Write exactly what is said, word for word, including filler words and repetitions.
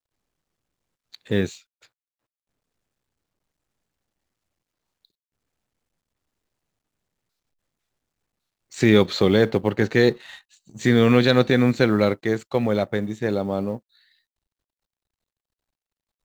Es Sí, obsoleto, porque es que si uno ya no tiene un celular que es como el apéndice de la mano,